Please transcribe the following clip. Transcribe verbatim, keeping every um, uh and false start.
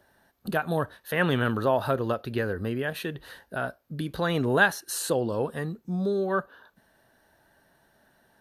Got more family members all huddled up together. Maybe I should uh, be playing less solo and more